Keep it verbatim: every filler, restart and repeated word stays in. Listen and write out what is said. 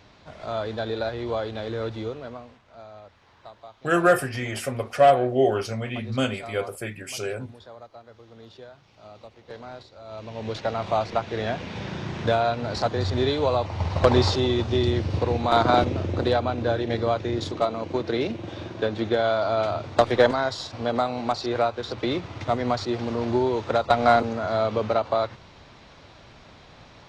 Uh, innalillahi wa inna ilaihi raji'un. Memang uh, We're refugees from the tribal wars and we need money, the other figure said. Musyawaratan Republik Indonesia, Taufik Kemas mengembuskan nafas terakhirnya. Dan saat ini sendiri, walau kondisi di perumahan kediaman dari Megawati Soekarno Putri dan juga uh, Taufik Kemas memang masih relatif sepi. Kami masih menunggu kedatangan uh, beberapa